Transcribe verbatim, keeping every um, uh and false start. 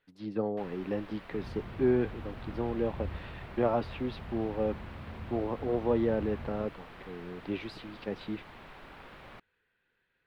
Disons, il indique que c'est eux, donc ils ont leur, leur astuce pour, euh, pour envoyer à l'État donc, euh, des justificatifs.